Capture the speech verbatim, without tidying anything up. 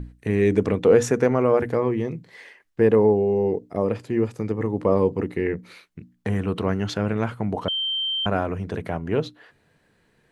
Eh, de pronto ese tema lo he abarcado bien, pero ahora estoy bastante preocupado porque el otro año se abren las convocatorias para los intercambios